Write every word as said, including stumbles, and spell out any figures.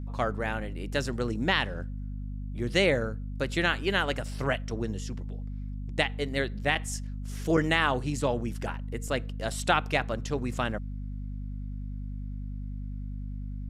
card round, and it doesn't really matter. You're there, but you're not you're not like a threat to win the Super Bowl. That and there that's for now, he's all we've got. It's like a stopgap until we find a